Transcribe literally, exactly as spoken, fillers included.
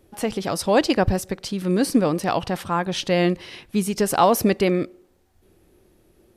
Tatsächlich aus heutiger Perspektive müssen wir uns ja auch der Frage stellen, wie sieht es aus mit dem